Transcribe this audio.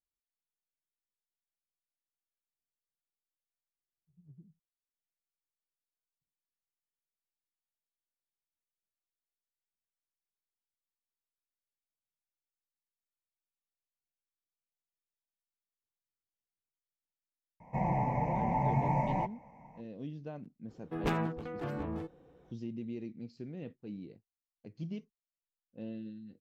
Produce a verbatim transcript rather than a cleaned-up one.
Güzel gidiyor bak benim. E, o yüzden mesela Tayland'a gitmek istiyorum. Kuzeyde bir yere gitmek istiyorum ya Payi'ye. Ya gidip e,